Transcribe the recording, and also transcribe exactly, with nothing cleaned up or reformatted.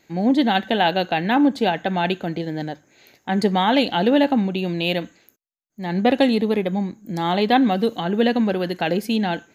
மூன்று நாட்களாக கண்ணாமூச்சி ஆட்டம் ஆடிக்கொண்டிருந்தனர். அன்று மாலை அலுவலகம் முடியும் நேரம். நண்பர்கள் இருவரிடமும் நாளைதான் மது அலுவலகம் வருவது கடைசி நாள்,